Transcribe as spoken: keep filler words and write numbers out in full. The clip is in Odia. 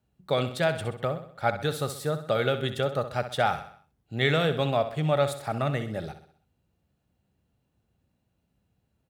କଞ୍ଚା ଝୋଟ, ଖାଦ୍ୟଶସ୍ୟ, ତୈଳବୀଜ ତଥା ଚା', ନୀଳ ଏବଂ ଅଫିମର ସ୍ଥାନ ନେଇନେଲା ।